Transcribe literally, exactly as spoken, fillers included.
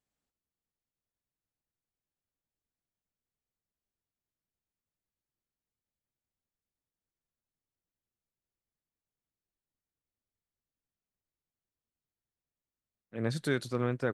En eso estoy totalmente de